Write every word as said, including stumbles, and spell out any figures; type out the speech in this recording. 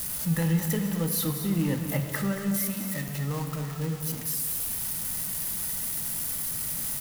The result was superior accuracy at local ranges.